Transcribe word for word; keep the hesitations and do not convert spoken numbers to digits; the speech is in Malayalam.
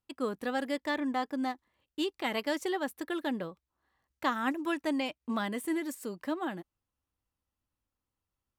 ഗോത്രവർഗക്കാർ ഉണ്ടാക്കുന്ന ഈ കരകൗശലവസ്തുക്കൾ കണ്ടോ; കാണുമ്പോൾ തന്നെ മനസ്സിനൊരു സുഖമാണ്.